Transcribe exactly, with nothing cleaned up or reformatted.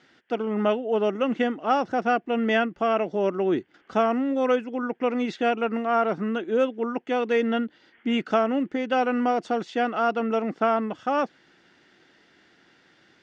arttırılmagy olardan hem az hasaplanmayan paraxorlugy, kanun goraýjylyklaryň işgärleriniň arasynda öz gulluk ýagdaýyndan bir kanun peýdalanmagy çalışýan adamlaryň sanyny has